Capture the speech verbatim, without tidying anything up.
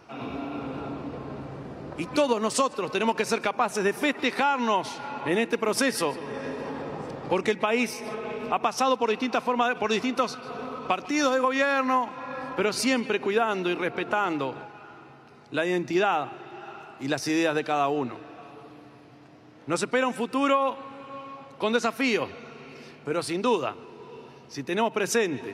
Y todos nosotros tenemos que ser capaces de festejarnos en este proceso, porque el país ha pasado por distintas formas, por distintos partidos de gobierno, pero siempre cuidando y respetando la identidad y las ideas de cada uno. Nos espera un futuro con desafíos, pero sin duda, si tenemos presente